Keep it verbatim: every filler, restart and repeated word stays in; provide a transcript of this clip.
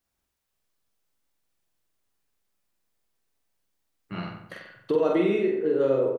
हम्म। तो अभी